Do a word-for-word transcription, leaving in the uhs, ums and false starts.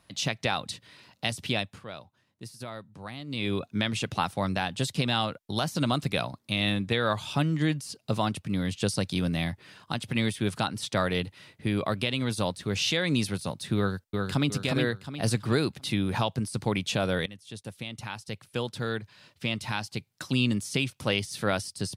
and checked out S P I Pro. This is our brand new membership platform that just came out less than a month ago. And there are hundreds of entrepreneurs just like you in there, entrepreneurs who have gotten started, who are getting results, who are sharing these results, who are, who are coming who are together coming, coming as a group to help and support each other. And it's just a fantastic, filtered, fantastic, clean and safe place for us to